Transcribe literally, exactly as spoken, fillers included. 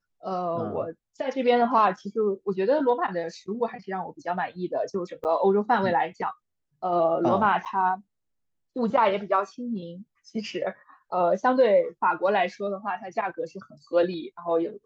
呃，嗯、我在这边的话，其实我觉得罗马的食物还是让我比较满意的，就整个欧洲范围来讲，呃，罗马它物价也比较亲民，其实。呃，相对法国来说的话，它价格是很合理，然后有